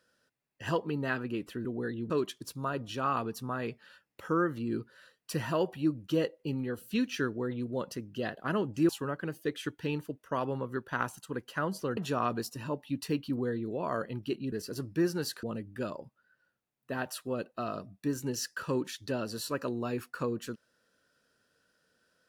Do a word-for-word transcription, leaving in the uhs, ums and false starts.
help me navigate through to where you coach. It's my job. It's my purview to help you get in your future where you want to get. I don't deal, so we're not going to fix your painful problem of your past. That's what a counselor's job is, to help you take you where you are and get you this. As a business coach, want to go. That's what a business coach does. It's like a life coach.